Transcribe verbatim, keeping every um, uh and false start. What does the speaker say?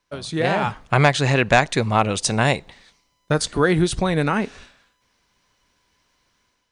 Yeah. yeah. I'm actually headed back to Amato's tonight. That's great. Who's playing tonight?